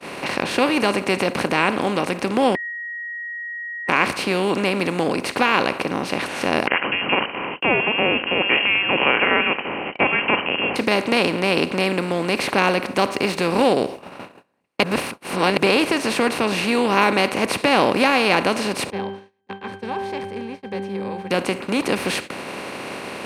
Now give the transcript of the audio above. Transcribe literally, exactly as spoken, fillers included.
Sorry dat ik dit heb gedaan, omdat ik de mol vraagt, Jill, neem je de mol iets kwalijk? En dan zegt uh, Elisabeth, nee, nee, ik neem de mol niks kwalijk, dat is de rol. En weet het, een soort van Jill haar met het spel. Ja, ja, ja, dat is het spel. Achteraf zegt Elisabeth hierover dat dit niet een verspreiding